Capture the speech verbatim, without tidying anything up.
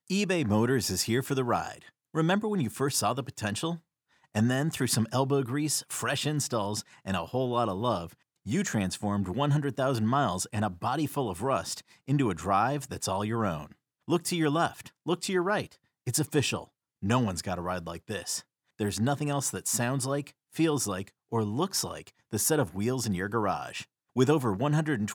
eBay Motors is here for the ride. Remember when you first saw the potential? And then through some elbow grease, fresh installs, and a whole lot of love, you transformed one hundred thousand miles and a body full of rust into a drive that's all your own. Look to your left. Look to your right. It's official. No one's got a ride like this. There's nothing else that sounds like, feels like, or looks like the set of wheels in your garage. With over one hundred